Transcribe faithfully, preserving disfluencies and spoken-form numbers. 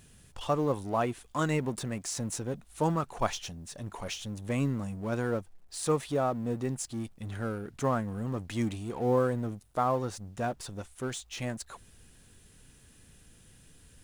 Puddle of life, unable to make sense of it, Foma questions, and questions vainly, whether of Sofia Medinsky in her drawing room of beauty, or in the foulest depths of the first chance